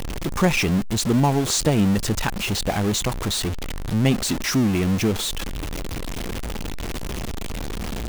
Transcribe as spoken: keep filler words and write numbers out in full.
Depression is the moral stain that attaches to aristocracy and makes it truly unjust.